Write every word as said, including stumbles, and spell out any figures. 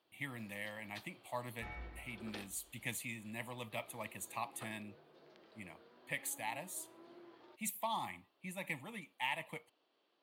here and there, and I think part of it, Hayden, is because he's never lived up to like his top ten, you know, pick status. He's fine. He's like a really adequate